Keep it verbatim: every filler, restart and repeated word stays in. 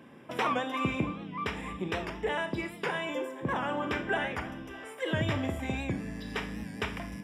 Family, in the darkest times, I wanna blind, still I am missing.